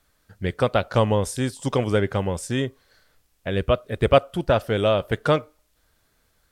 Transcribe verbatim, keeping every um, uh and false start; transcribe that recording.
Mais quand tu as commencé, surtout quand vous avez commencé, elle est pas, elle était pas tout à fait là. Fait que quand